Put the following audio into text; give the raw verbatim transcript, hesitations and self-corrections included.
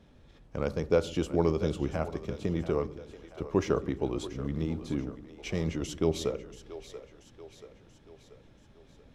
And I think that's just one of the things we have to continue to, to push our people is we need to change your skill set.